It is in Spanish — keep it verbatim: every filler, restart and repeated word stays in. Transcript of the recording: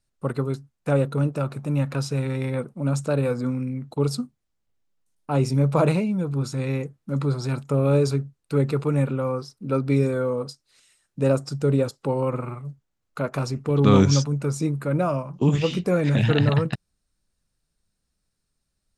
porque pues te había comentado que tenía que hacer unas tareas de un curso. Ahí sí me paré y me puse, me puse a hacer todo eso y tuve que poner los, los videos de las tutorías por ca- casi por uno, uno Dos. punto cinco, no, un Uy. poquito menos, pero uno.